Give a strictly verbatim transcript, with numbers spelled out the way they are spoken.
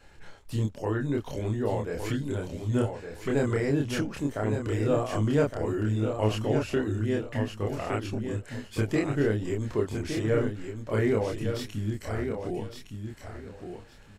Din brølende kronhjort er fin og ligner, men er malet tusind gange bedre og mere brølende, og Skovsøen mere dyb og farturen, så den hører hjemme på et museum, og ikke over dit skide kakkebord.